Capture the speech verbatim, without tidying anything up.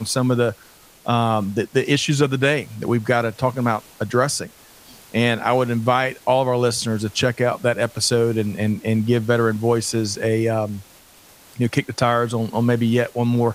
some of the, um, the the issues of the day that we've got to talk about addressing. And I would invite all of our listeners to check out that episode and and, and give Veteran Voices a um, you know kick the tires on, on maybe yet one more